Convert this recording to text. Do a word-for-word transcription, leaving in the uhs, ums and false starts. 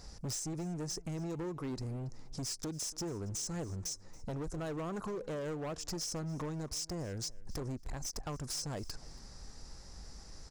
Receiving this amiable greeting, he stood still in silence, and with an ironical air watched his son going upstairs till he passed out of sight.